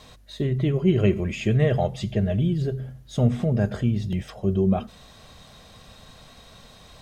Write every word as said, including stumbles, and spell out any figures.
Ces théories révolutionnaires en psychanalyse sont fondatrices du freudomarxisme.